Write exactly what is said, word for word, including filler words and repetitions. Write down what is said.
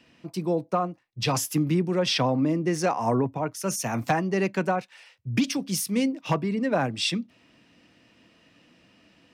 Gold'dan Justin Bieber'a, Shawn Mendes'e, Arlo Parks'a, Sam Fender'e kadar birçok ismin haberini vermişim.